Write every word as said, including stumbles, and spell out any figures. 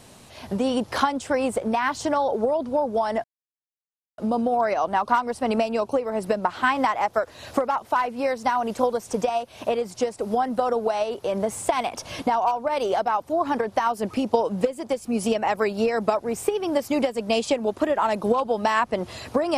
the country's national World War One memorial. Now, Congressman Emanuel Cleaver has been behind that effort for about five years now, and he told us today it is just one vote away in the Senate. Now, already about four hundred thousand people visit this museum every year, but receiving this new designation will put it on a global map and bring